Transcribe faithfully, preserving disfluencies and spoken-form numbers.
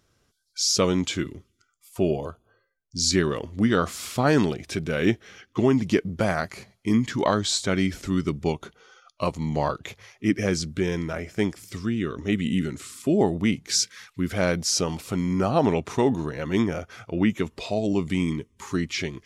seven two four zero. We are finally today going to get back into our study through the book of Mark. It has been, I think, three or maybe even four weeks. We've had some phenomenal programming, uh, a week of Paul Levine preaching,